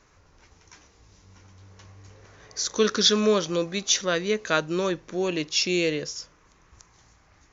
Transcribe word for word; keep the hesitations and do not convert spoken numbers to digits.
сколько же можно убить человека одной поле через